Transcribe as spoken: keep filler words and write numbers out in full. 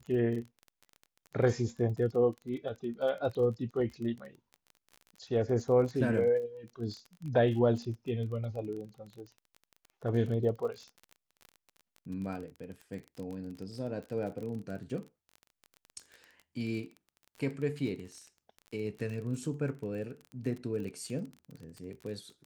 que resistente a todo, cli- a, ti- a- a todo tipo de clima. Y si hace sol, si Claro. llueve, pues da igual si tienes buena salud. Entonces, también me iría por eso. Vale, perfecto. Bueno, entonces ahora te voy a preguntar yo. ¿Y qué prefieres? Eh, ¿tener un superpoder de tu elección? O sea, si, pues